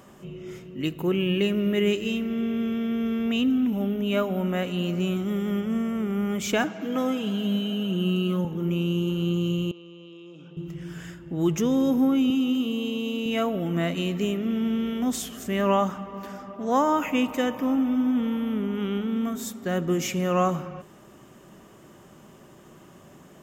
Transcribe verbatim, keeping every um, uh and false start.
لكل امرئ منهم يومئذ شأن يغنيه وجوه يومئذ مسفرة ضاحكة مستبشرة